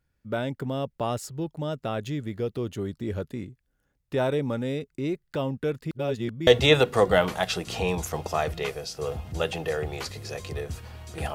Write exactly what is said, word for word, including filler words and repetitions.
બેંકમાં પાસબુકમાં તાજી વિગતો જોઈતી હતી ત્યારે મને એક કાઉન્ટરથી The idea of the program actually came from Clive Davis, the legendary music executive behind